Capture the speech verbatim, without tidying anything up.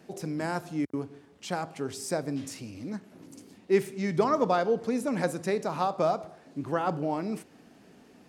To Matthew chapter seventeen. If you don't have a Bible, please don't hesitate to hop up and grab one.